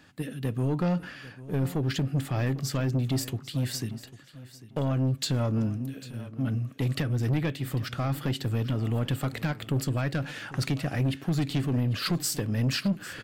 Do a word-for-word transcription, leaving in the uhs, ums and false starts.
der, der Bürger äh, vor bestimmten Verhaltensweisen, die destruktiv sind. Und ähm, man denkt ja immer sehr negativ vom Strafrecht, da werden also Leute verknackt und so weiter. Es geht ja eigentlich positiv um den Schutz der Menschen.